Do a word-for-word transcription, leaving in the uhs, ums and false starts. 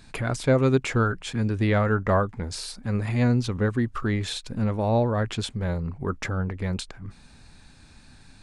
cast out of the church into the outer darkness, and the hands of every priest and of all righteous men were turned against him.